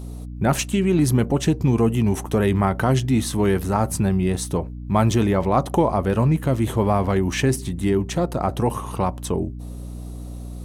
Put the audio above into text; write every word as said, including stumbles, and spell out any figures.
Navštívili sme početnú rodinu, v ktorej má každý svoje vzácne miesto. Manželia Vladko a Veronika vychovávajú šesť dievčat a troch chlapcov.